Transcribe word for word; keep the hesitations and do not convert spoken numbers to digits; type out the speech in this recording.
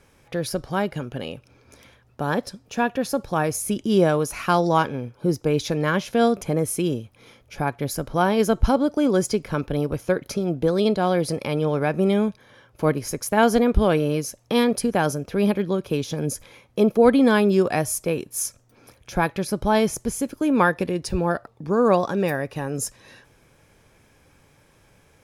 Tractor Supply Company. But Tractor Supply's C E O is Hal Lawton, who's based in Nashville, Tennessee. Tractor Supply is a publicly listed company with thirteen billion dollars in annual revenue, forty-six thousand employees, and two thousand three hundred locations in forty-nine U S states. Tractor Supply is specifically marketed to more rural Americans